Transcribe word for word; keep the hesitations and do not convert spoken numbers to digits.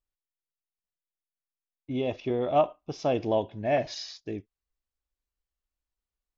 Yeah, if you're up beside Loch Ness, they